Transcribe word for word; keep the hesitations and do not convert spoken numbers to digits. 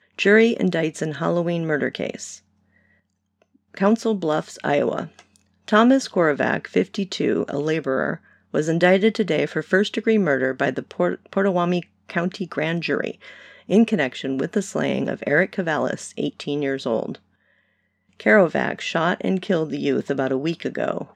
Jury indicts in Halloween murder case. Council Bluffs, Iowa. Thomas Korovak, fifty-two, a laborer, was indicted today for first-degree murder by the Port- Portawamie County Grand Jury in connection with the slaying of Eric Cavalis, eighteen years old. Korovak shot and killed the youth about a week ago